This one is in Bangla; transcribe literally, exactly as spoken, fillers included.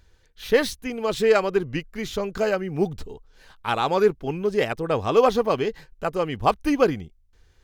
শেষ তিন মাসে আমাদের বিক্রির সংখ্যায় আমি মুগ্ধ আর আমাদের পণ্য যে এতটা ভালোবাসা পাবে তা তো আমি ভাবতেই পারিনি!